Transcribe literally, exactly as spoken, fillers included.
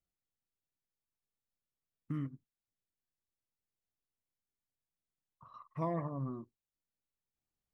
हम्म। हाँ हाँ हाँ।